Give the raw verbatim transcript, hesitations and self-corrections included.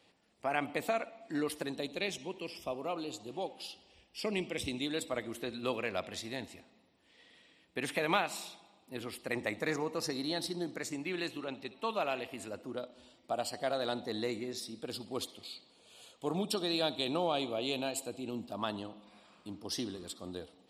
Para empezar, los treinta y tres votos favorables de Vox son imprescindibles para que usted logre la presidencia. Pero es que, además, esos treinta y tres votos seguirían siendo imprescindibles durante toda la legislatura para sacar adelante leyes y presupuestos. Por mucho que digan que no hay ballena, esta tiene un tamaño imposible de esconder.